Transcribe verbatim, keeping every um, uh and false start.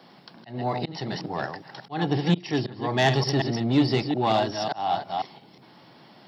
and more intimate work. One of the features of Romanticism in music was uh,